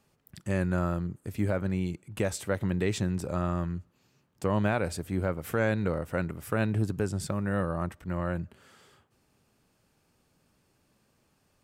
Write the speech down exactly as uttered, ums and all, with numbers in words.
And um, if you have any guest recommendations, um, throw them at us. If you have a friend or a friend of a friend who's a business owner or entrepreneur, and